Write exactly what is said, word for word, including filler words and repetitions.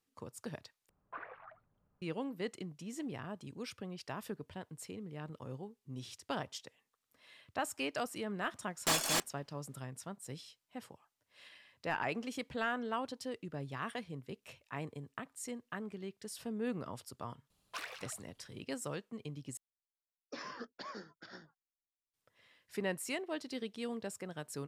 Kurz gehört. Die Regierung wird in diesem Jahr die ursprünglich dafür geplanten zehn Milliarden Euro nicht bereitstellen. Das geht aus ihrem Nachtragshaushalt zweitausenddreiundzwanzig hervor. Der eigentliche Plan lautete, über Jahre hinweg ein in Aktien angelegtes Vermögen aufzubauen. Dessen Erträge sollten in die Gesellschaft. Finanzieren wollte die Regierung das Generation